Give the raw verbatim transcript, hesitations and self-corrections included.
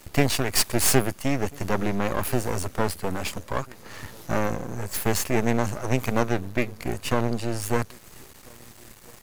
potential exclusivity that the W M A offers as opposed to a national park. Uh, that's firstly. And then I, I think another big uh, challenge is that